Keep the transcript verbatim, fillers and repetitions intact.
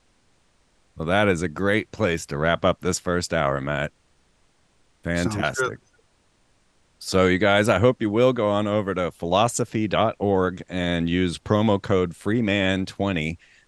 Well, that is a great place to wrap up this first hour, Matt. Fantastic. So you guys, I hope you will go on over to philosophy dot org and use promo code freeman twenty